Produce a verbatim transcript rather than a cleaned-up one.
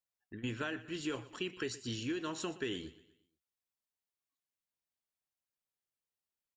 lui valent plusieurs prix prestigieux dans son pays.